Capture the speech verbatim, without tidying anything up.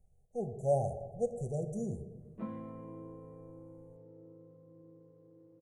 Oh God, what could I do?